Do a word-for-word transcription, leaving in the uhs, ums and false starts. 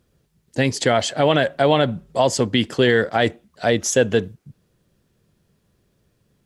Thanks, Josh. I want to I want to also be clear. I I said that